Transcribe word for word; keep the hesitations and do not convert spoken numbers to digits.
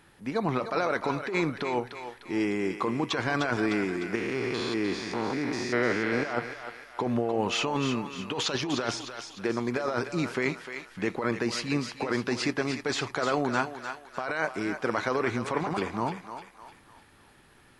digamos la palabra, contento, eh, con muchas ganas de, de, de, de como son dos ayudas denominadas I F E de cuarenta y siete mil pesos cada una para eh, trabajadores informales, ¿no?